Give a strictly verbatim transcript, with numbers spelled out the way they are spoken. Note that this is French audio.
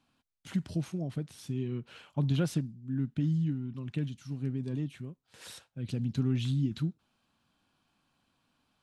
plus profond en fait. C'est euh... alors déjà c'est le pays euh, dans lequel j'ai toujours rêvé d'aller, tu vois, avec la mythologie et tout.